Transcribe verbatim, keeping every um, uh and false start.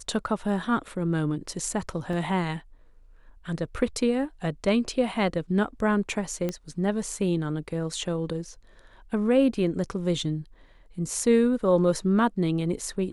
took off her hat for a moment to settle her hair, and a prettier, a daintier head of nut-brown tresses was never seen on a girl's shoulders, a radiant little vision, in soothe almost maddening in its sweetness.